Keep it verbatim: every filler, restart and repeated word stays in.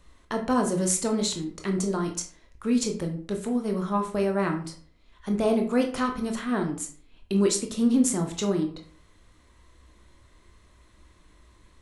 A buzz of astonishment and delight greeted them before they were halfway around, and then a great clapping of hands, in which the king himself joined.